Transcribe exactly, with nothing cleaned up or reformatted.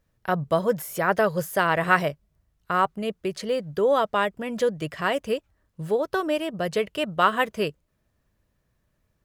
अब बहुत ज़्यादा गुस्सा आ रहा है। आपने पिछले दो अपार्टमेंट जो दिखाए थे वो तो मेरे बजट के बाहर थे।